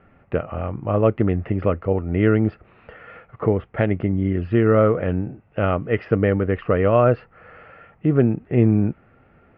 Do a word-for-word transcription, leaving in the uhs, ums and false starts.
Um, I liked him in things like Golden Earrings, of course, Panic in Year Zero, and um, X the Man with X-Ray Eyes. Even in